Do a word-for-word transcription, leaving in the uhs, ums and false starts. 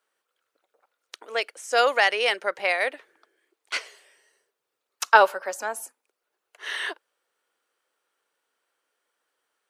like, so ready and prepared. Oh, for Christmas?